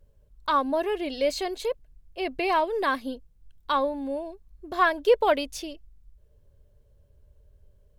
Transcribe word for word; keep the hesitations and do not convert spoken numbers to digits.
ଆମର ରିଲେସନଶିପ୍ ଏବେ ଆଉ ନାହିଁ, ଆଉ ମୁଁ ଭାଙ୍ଗିପଡ଼ିଛି ।